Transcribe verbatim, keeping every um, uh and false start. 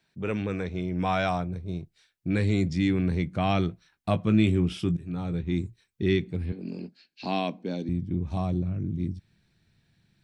ब्रह्म नहीं, माया नहीं, नहीं जीव नहीं काल, अपनी ही सुधि ना रही, एक रहे हा प्यारी जू हा लाडली।